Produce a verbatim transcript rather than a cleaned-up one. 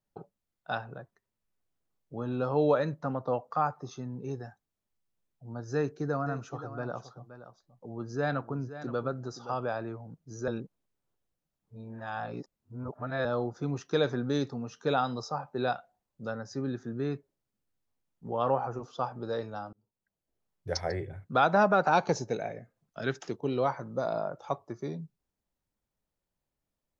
أهلك، واللي هو أنت ما توقعتش إن إيه ده، هما إزاي كده وأنا مش واخد بالي أصلا، وإزاي أنا كنت ببدي صحابي عليهم، إزاي يعني أنا لو في مشكلة في البيت ومشكلة عند صاحبي، لأ ده أنا أسيب اللي في البيت وأروح أشوف صاحبي ده إيه اللي عنده. دي حقيقة. بعدها بقى اتعكست الآية، عرفت كل واحد بقى اتحط فين،